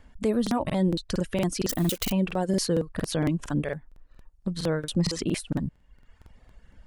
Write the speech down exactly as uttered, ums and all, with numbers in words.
"There is no end to the fancies entertained by the Sioux concerning thunder," observes Missus Eastman.